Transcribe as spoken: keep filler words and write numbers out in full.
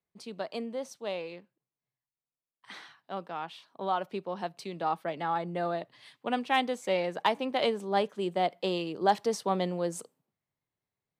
too, but in this way, oh gosh, a lot of people have tuned off right now. I know it. What I'm trying to say is I think that it is likely that a leftist woman was